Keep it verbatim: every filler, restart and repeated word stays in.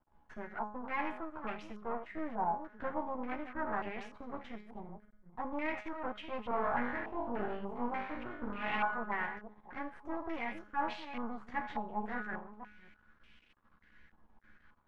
Automatic courses will Truval, give a little one of her letters to Richardson, a narrative which will go a hundred ways and a hundred more after that, and still be as fresh and as touching as ever.